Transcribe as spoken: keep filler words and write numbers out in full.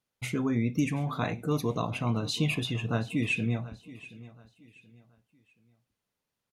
是位于地中海戈佐岛上的新石器时代巨石庙。